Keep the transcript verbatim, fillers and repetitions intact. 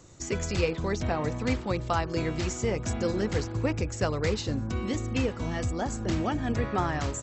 sixty-eight horsepower three point five liter V six delivers quick acceleration. This vehicle has less than one hundred miles.